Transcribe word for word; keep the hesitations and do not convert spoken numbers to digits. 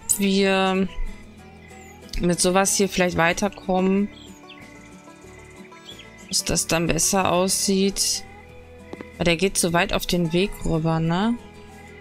wir mit sowas hier vielleicht weiterkommen. Dass das dann besser aussieht. Aber der geht so weit auf den Weg rüber, ne?